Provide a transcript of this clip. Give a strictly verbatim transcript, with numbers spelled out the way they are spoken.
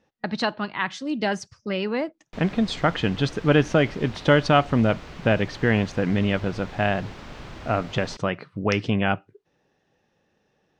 Apichatpong actually does play with. And construction, just but it's like it starts off from that that experience that many of us have had of just like waking up